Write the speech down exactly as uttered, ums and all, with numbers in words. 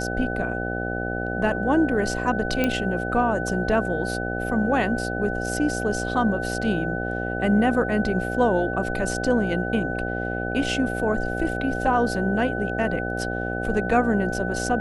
Pica, that wondrous habitation of gods and devils, from whence, with ceaseless hum of steam, and never-ending flow of Castilian ink, issue forth fifty thousand nightly edicts for the governance of a subject